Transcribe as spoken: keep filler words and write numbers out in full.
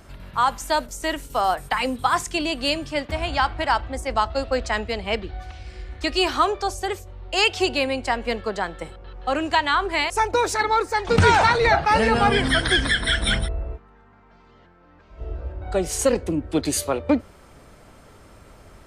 आप सब सिर्फ टाइम पास के लिए गेम खेलते हैं या फिर आप में से वाकई कोई चैंपियन है भी? क्योंकि हम तो सिर्फ एक ही गेमिंग चैंपियन को जानते हैं और उनका नाम है संतोष शर्मा। और संतोष जी तालियां तालियां मारिए संतोष जी। कैसे तुम पुलिस वाले